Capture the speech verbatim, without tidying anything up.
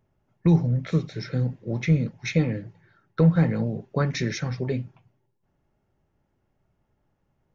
陆宏，字子春，吴郡吴县人，东汉人物，官至尚书令。